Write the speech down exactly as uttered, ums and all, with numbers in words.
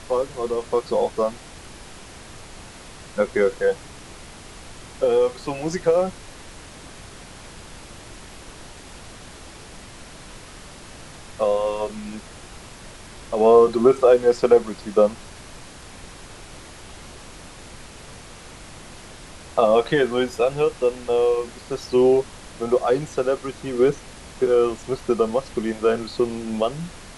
fragen oder fragst du auch dann? Okay, okay. Äh, bist du Musiker? Ähm, aber du bist eine Celebrity dann. Ah, okay, so wie es anhört, dann äh, müsstest du, wenn du ein Celebrity bist, äh, das müsste dann maskulin sein, bist du ein Mann?